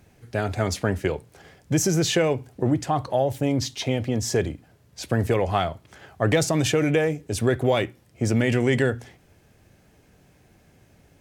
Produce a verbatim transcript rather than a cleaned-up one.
downtown Springfield. This is the show where we talk all things Champion City, Springfield, Ohio. Our guest on the show today is Rick White. He's a major leaguer.